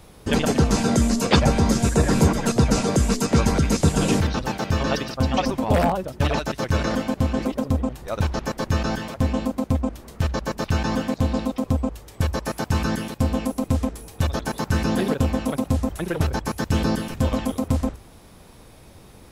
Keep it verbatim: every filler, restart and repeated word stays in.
Oh, Alter. Ja, das ist nicht ja, das